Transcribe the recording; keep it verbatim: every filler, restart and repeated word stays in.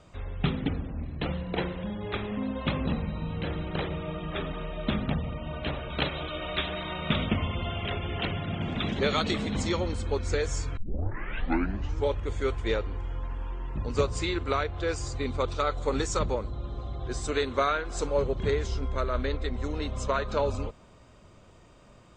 Der Ratifizierungsprozess wird fortgeführt werden. Unser Ziel bleibt es, den Vertrag von Lissabon bis zu den Wahlen zum Europäischen Parlament im Juni zweitausend